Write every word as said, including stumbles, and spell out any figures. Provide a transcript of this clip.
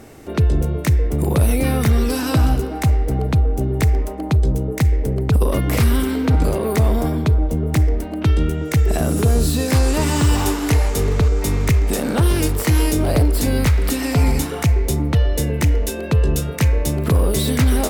Pushing her